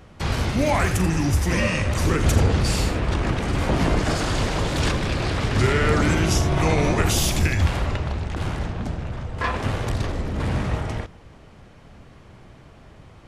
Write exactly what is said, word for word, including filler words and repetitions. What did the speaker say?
Why do you flee, Kratos? There is no escape.